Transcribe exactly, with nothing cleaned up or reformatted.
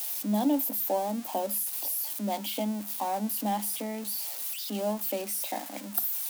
None of the forum posts mention Arms Master's heel-face turn.